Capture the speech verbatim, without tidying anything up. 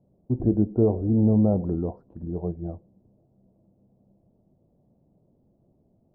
Tout est de peurs innommables lorsqu'il lui revient.